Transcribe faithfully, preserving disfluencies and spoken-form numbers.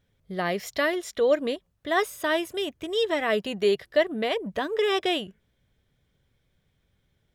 Lifestyle store में plus size में इतनी वैराइटी देखकर मैं दंग रह गई।